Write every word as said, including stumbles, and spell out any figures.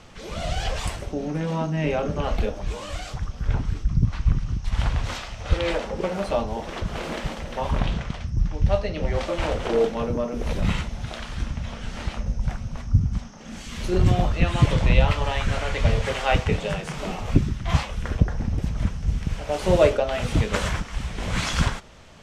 これはね、やるなって思った。これ、わかります？あの、ま、縦にも横にもこう丸々みたいな。普通のエアマットってエアのラインが縦か横に入ってるじゃないですか。だからそうはいかないんですけど、